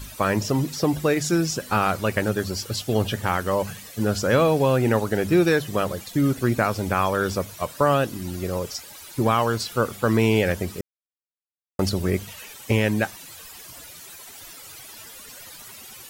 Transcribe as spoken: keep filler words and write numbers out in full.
find some some places. Uh, like I know there's a, a school in Chicago, and they'll say, oh, well, you know, we're going to do this. We want like two, three thousand dollars up up front, and you know, it's two hours for from me, and I think once a week, and